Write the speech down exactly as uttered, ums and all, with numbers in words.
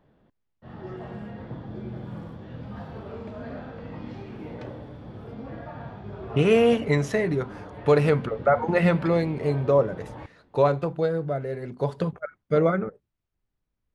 ¿Qué? ¿En serio? Por ejemplo, dame un ejemplo en, en dólares. ¿Cuánto puede valer el costo per- peruano?